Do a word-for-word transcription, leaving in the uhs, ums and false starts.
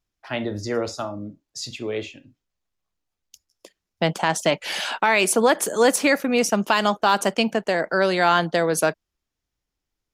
kind of zero-sum situation. Fantastic. All right, so let's let's hear from you some final thoughts. I think that there earlier on there was a